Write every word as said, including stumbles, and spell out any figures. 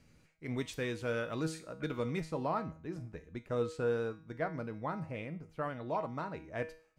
in which there's a, a, list, a bit of a misalignment, isn't there? Because uh, the government, in one hand, throwing a lot of money at